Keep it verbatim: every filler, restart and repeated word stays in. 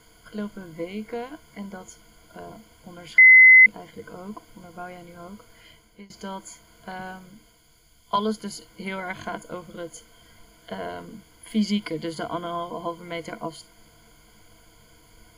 afgelopen weken, en dat uh, onderschrijf ik eigenlijk ook, onderbouw jij nu ook, is dat um, alles dus heel erg gaat over het um, fysieke, dus de anderhalve meter afstand